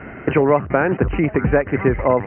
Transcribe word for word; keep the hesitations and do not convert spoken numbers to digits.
Rock Band, the chief executive of